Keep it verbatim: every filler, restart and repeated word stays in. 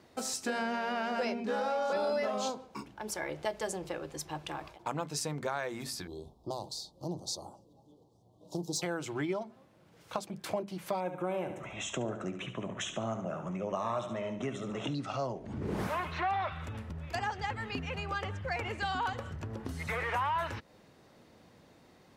Stand wait, wait, wait, wait. I'm sorry, that doesn't fit with this pep talk. I'm not the same guy I used to be. Max, none of us are. Think this hair is real? Cost me twenty-five grand. Historically, people don't respond well when the old Oz man gives them the heave-ho. Don't jump! But I'll never meet anyone as great as Oz. You dated Oz?